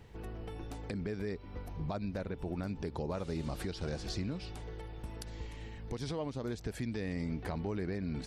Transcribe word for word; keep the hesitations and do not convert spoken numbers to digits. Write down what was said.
en vez de banda repugnante, cobarde y mafiosa de asesinos? Pues eso vamos a ver este fin de en Cambó-les-Bains,